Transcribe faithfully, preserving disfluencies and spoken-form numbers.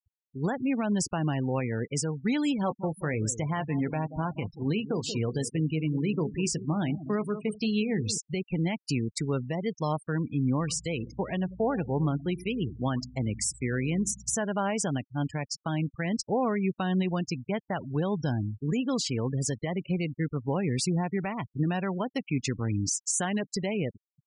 "Let me run this by my lawyer" is a really helpful phrase to have in your back pocket. Legal Shield has been giving legal peace of mind for over fifty years. They connect you to a vetted law firm in your state for an affordable monthly fee. Want an experienced set of eyes on a contract's fine print, or you finally want to get that will done? Legal Shield has a dedicated group of lawyers who have your back, no matter what the future brings. Sign up today at